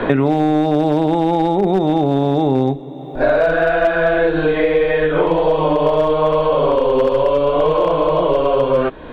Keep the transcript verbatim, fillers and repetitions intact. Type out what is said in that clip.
هللويا